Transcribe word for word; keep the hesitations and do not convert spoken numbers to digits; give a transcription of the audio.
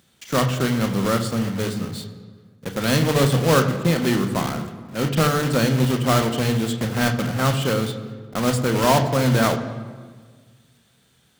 structuring of the wrestling business. If an angle doesn't work, it can't be revived. No turns, angles, or title changes can happen at house shows unless they were all planned out